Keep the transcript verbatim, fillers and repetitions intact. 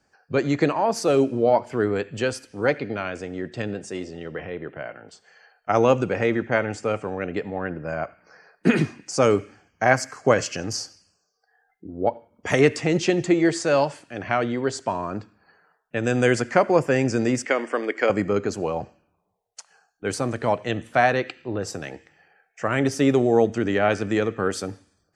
But you can also walk through it just recognizing your tendencies and your behavior patterns. I love the behavior pattern stuff, and we're going to get more into that. So ask questions, what, pay attention to yourself and how you respond. And then there's a couple of things, and these come from the Covey book as well. There's something called emphatic listening, trying to see the world through the eyes of the other person.